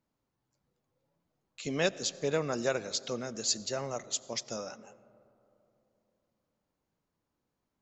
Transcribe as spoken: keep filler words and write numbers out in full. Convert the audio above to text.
Quimet espera una llarga estona desitjant la resposta d'Anna.